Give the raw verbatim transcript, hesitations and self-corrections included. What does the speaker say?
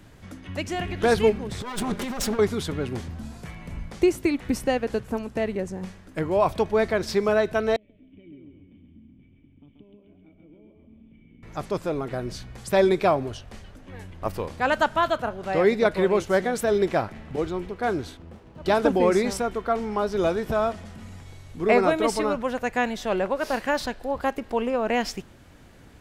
Δεν ξέρω και τους στίχους. Πες μου, τι θα σε βοηθούσε, πες μου. Τι στυλ πιστεύετε ότι θα μου τέριαζε? Εγώ αυτό που έκανε σήμερα ήταν... Αυτό θέλω να κάνεις. Στα ελληνικά όμως. Ναι. Αυτό. Καλά τα πάντα τραγουδάει. Το ίδιο ακριβώς που έκανες στα ελληνικά. Μπορείς να το κάνεις. Και αν δεν μπορείς θα το κάνουμε μαζί. Δηλαδή θα βρούμε έναν τρόπο. Εγώ είμαι σίγουρη να... μπορείς να τα κάνεις όλα. Εγώ καταρχάς ακούω κάτι πολύ ωραία στη